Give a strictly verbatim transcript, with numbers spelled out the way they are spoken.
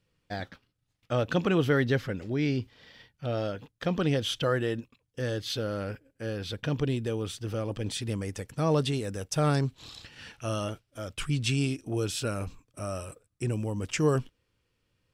back, uh, company was very different. We uh, company had started as uh, as a company that was developing C D M A technology at that time. Uh, uh, three G was uh, uh, you know more mature.